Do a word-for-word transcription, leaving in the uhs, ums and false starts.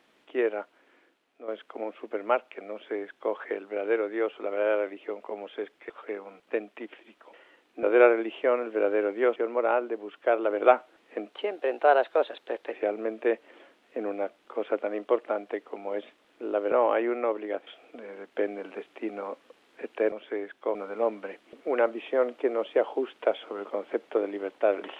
quiera. No es como un supermarket, no se escoge el verdadero Dios o la verdadera religión como se escoge un dentífrico. La verdadera religión, el verdadero Dios, el moral de buscar la verdad. En, Siempre, en todas las cosas. Especialmente en una cosa tan importante como es la verdad. No, hay una obligación, depende del destino eterno, se escoge del hombre. Una visión que no se ajusta sobre el concepto de libertad religiosa.